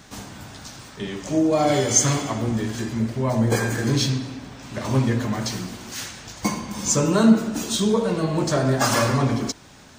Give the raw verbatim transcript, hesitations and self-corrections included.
kowa ya san abin da yake kuma kowa mai hankalin shi ga abin da ya kamata yi. Sannan su waɗannan mutane a jaruman da ke